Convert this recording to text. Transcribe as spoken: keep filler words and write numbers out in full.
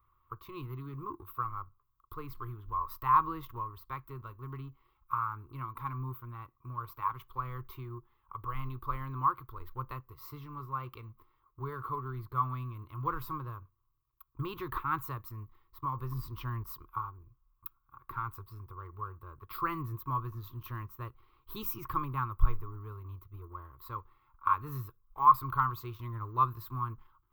opportunity that he would move from a place where he was well established, well respected, like Liberty, um, you know, and kind of move from that more established player to a brand new player in the marketplace. What that decision was like, and where Coteries going, and, and what are some of the major concepts in small business insurance. Um, concepts isn't the right word. The the trends in small business insurance that he sees coming down the pipe that we really need to be aware of. So uh, this is awesome conversation. You're going to love this one.